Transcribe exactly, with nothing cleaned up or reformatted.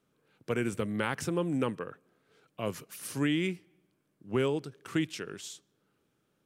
but it is the maximum number of free-willed creatures